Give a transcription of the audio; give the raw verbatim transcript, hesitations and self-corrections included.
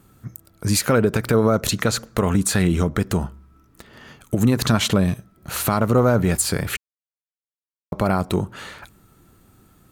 získali detektivové příkaz k prohlídce jejího bytu. Uvnitř našli Farverové věci v aparátu